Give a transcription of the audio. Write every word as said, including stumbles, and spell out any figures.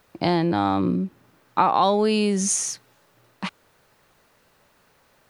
And um, I always